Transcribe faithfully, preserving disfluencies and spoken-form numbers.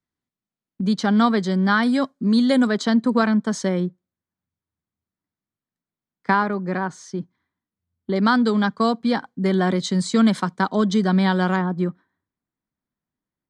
diciannove gennaio millenovecentoquarantasei. Caro Grassi, le mando una copia della recensione fatta oggi da me alla radio.